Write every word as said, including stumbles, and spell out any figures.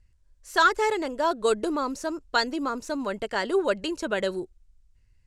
సాధారణంగా గొడ్డు మాంసం, పంది మాంసం వంటకాలు వడ్డించబడవు.